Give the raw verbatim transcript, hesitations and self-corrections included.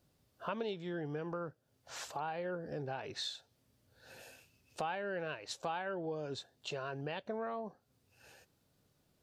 How many of you remember Fire and Ice? Fire and Ice. Fire was John McEnroe.